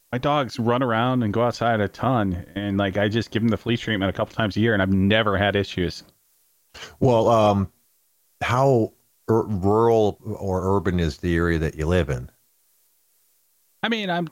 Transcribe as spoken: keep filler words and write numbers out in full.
My dogs run around and go outside a ton, and like I just give them the flea treatment a couple times a year, and I've never had issues. Well, um, how r- rural or urban is the area that you live in? I mean, I'm